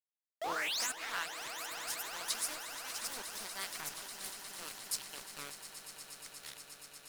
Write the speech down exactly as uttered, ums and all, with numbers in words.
我刚好其实其实我之前在改就是跟这个精油跟